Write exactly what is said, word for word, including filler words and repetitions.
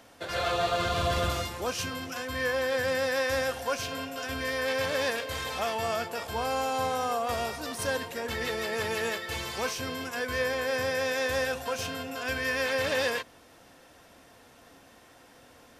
خوشم اوی خوشم اوی هوا تخوازم سرکوی خوشم اوی خوشم اوی